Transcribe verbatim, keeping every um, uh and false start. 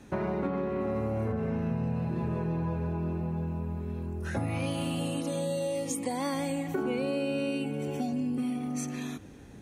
Great is thy faith.